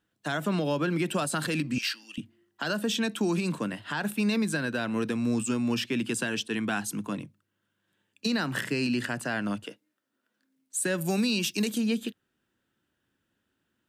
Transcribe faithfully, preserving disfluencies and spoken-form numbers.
طرف مقابل میگه تو اصلا خیلی بیشعوری. هدفش اینه توهین کنه، حرفی نمیزنه در مورد موضوع مشکلی که سرش داریم بحث میکنیم. اینم خیلی خطرناکه. سومیش اینه که یکی